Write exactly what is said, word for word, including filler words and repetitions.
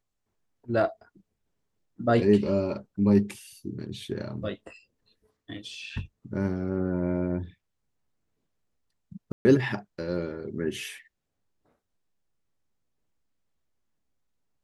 لا. بايك. يبقى بايك. ماشي يا عم. بايك. ماشي. آه... الحق. آه... ماشي.